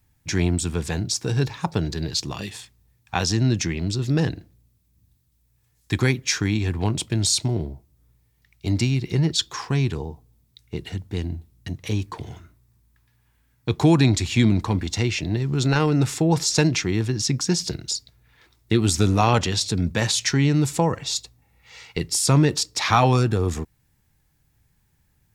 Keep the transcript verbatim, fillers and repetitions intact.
dreams of events that had happened in its life, as in the dreams of men. The great tree had once been small. Indeed, in its cradle, it had been an acorn. According to human computation, it was now in the fourth century of its existence. It was the largest and best tree in the forest. Its summit towered over